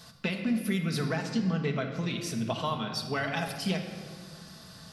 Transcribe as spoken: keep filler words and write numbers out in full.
Bankman-Fried was arrested Monday by police in the Bahamas, where F T X